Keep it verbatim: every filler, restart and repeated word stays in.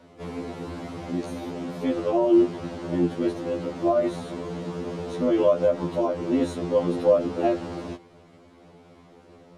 Just fit it on and twist it into place. Screwing like that will tighten this as well as tighten that.